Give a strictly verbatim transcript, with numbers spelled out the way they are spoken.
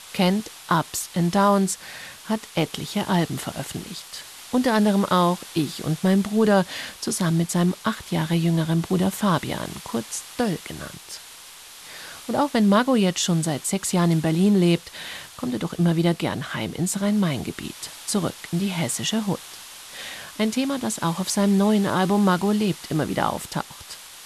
kennt Ups and Downs, hat etliche Alben veröffentlicht. Unter anderem auch Ich und mein Bruder, zusammen mit seinem acht Jahre jüngeren Bruder Fabian, kurz Döll genannt. Und auch wenn Margot jetzt schon seit sechs Jahren in Berlin lebt, kommt er doch immer wieder gern heim ins Rhein-Main-Gebiet, zurück in die hessische Hut. Ein Thema, das auch auf seinem neuen Album Margot lebt immer wieder auftaucht.